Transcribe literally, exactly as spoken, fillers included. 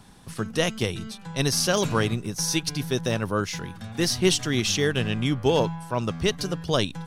for decades and is celebrating its sixty-fifth anniversary. This history is shared in a new book, From the Pit to the Plate,